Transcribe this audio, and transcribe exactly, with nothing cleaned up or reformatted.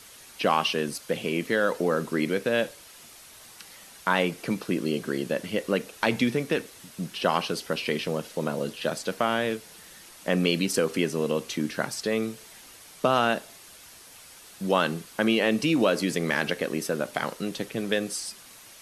Josh's behavior or agreed with it, I completely agree that, he, like, I do think that Josh's frustration with Flamel is justified, and maybe Sophie is a little too trusting, but one, I mean, and Dee was using magic at least as a fountain to convince